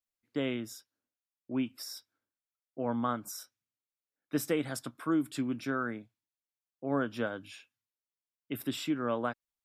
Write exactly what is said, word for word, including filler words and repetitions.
days, weeks, or months. The state has to prove to a jury or a judge if the shooter elects